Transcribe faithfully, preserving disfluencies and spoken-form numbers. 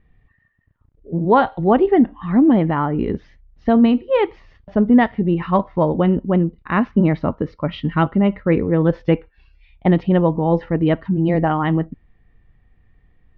what what even are my values? So maybe it's something that could be helpful when, when asking yourself this question: how can I create realistic and attainable goals for the upcoming year that align with